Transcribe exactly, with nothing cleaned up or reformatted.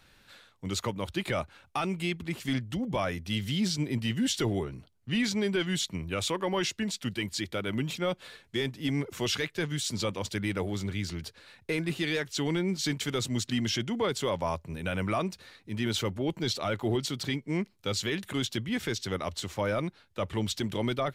Und es kommt noch dicker. Angeblich will Dubai die Wiesen in die Wüste holen. Wiesen in der Wüsten. Ja, sag einmal, spinnst du, denkt sich da der Münchner, während ihm vor Schreck der Wüstensand aus den Lederhosen rieselt. Ähnliche Reaktionen sind für das muslimische Dubai zu erwarten. In einem Land, in dem es verboten ist, Alkohol zu trinken, das weltgrößte Bierfestival abzufeiern, da plumpst dem Dromedar